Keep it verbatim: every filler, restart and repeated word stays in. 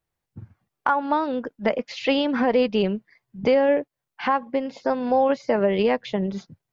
Among the extreme Haredim there have been some more severe reactions.